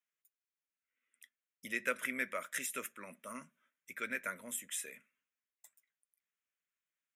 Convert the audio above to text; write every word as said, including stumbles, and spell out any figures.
Il est imprimé par Christophe Plantin et connaît un grand succès.